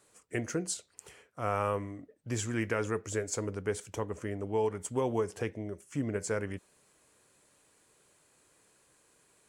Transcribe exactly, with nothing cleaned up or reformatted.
entrance. Um, this really does represent some of the best photography in the world. It's well worth taking a few minutes out of your